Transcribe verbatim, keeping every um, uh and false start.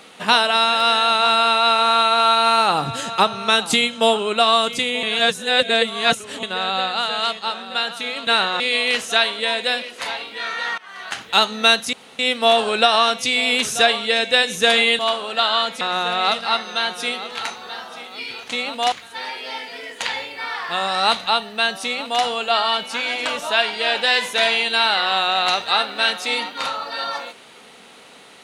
حرام امتی مولاتی اسند یسنام امتی نبی سید امتی مولاتی سید زین مولاتی امتی امتی مولاتی سید زینب امتی